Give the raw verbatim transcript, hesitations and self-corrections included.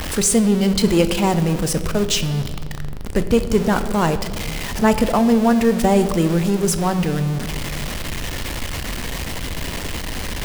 for sending into the academy was approaching, but Dick did not fight, and I could only wonder vaguely where he was wandering.